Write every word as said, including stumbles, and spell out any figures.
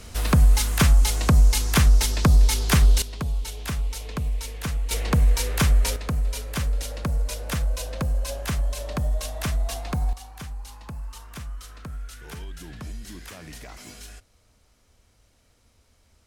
Todo mundo tá ligado.